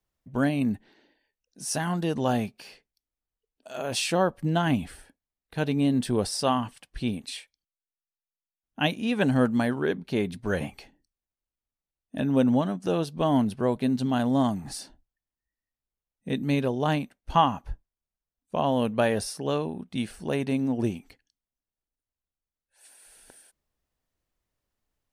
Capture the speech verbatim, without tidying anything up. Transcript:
brain sounded like a sharp knife cutting into a soft peach. I even heard my rib cage break. And when one of those bones broke into my lungs, it made a light pop, followed by a slow, deflating leak.